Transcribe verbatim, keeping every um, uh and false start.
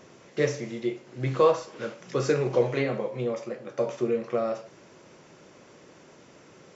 yes you did it, because the person who complain about me was like the top student in class.